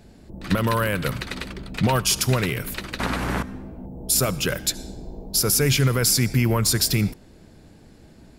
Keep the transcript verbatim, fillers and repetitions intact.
Memorandum, March twentieth. Subject, cessation of S C P one sixteen.